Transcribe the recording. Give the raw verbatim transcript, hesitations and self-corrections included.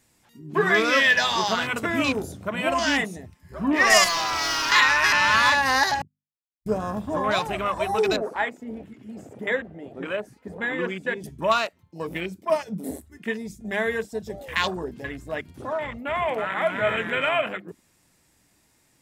Bring Good. it on! We're coming out of the peeps! Coming out of the peeps! Yeah! Don't worry, I'll take him out. Wait, look at this. Actually, he, he scared me. Look at this. Because Mario's Luigi's such butt. Look at his butt. Because he's Mario's such a coward that he's like, oh no, I gotta get out of here.